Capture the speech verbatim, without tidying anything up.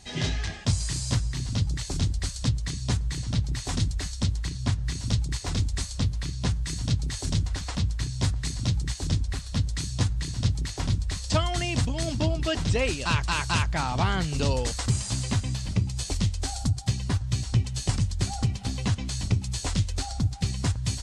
Tony Boom Boom Badea, acabando.